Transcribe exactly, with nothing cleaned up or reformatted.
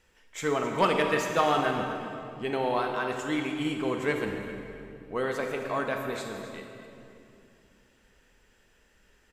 True, and I'm going to get this done, and, you know, and, and it's really ego-driven. Whereas I think our definition of it,